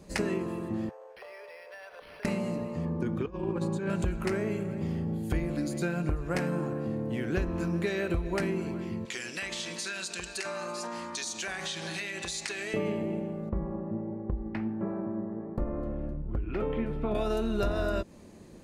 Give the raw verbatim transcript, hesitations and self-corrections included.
safe. The glow has turned to grey, feelings turn around, you let them get away. Connection turns to dust, distraction here to stay. We're looking for the love.